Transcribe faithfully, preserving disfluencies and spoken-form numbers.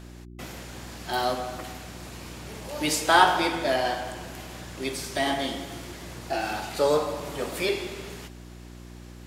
Uh, we start with uh, with standing. Uh, so your feet